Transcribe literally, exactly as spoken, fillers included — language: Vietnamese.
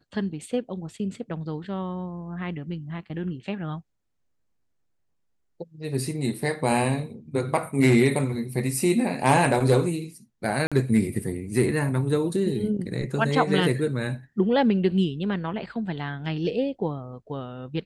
thân với sếp, ông có xin sếp đóng dấu cho hai đứa mình hai cái đơn nghỉ phép được không? Thì phải xin nghỉ phép và được bắt nghỉ ấy, còn phải đi xin á. À, đóng dấu thì đã được nghỉ thì phải dễ dàng đóng dấu Ừ. chứ, cái đấy tôi Quan thấy trọng dễ là giải quyết mà. đúng là mình được nghỉ nhưng mà nó lại không phải là ngày lễ của của Việt